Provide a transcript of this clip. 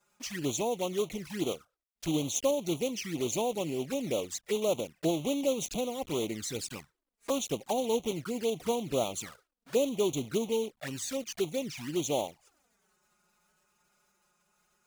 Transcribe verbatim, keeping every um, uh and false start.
DaVinci Resolve on your computer. To install DaVinci Resolve on your Windows eleven or Windows ten operating system, first of all open Google Chrome browser. Then go to Google and search DaVinci Resolve.